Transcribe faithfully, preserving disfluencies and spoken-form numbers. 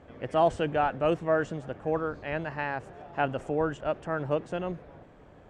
It's also got both versions, the quarter and the half, have the forged upturn hooks in them.